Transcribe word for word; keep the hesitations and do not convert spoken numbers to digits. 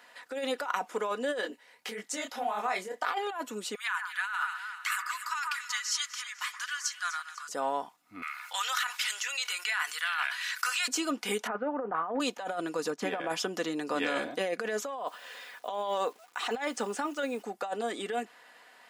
그러니까 앞으로는 결제 통화가 이제 달러 중심이 아니라 다국화 결제 시스템이 만들어진다라는 거죠. 음. 어느 한 편중이 된 게 아니라 그게 지금 데이터적으로 나오고 있다라는 거죠. 제가 예. 말씀드리는 거는. 예. 예, 그래서 어, 하나의 정상적인 국가는 이런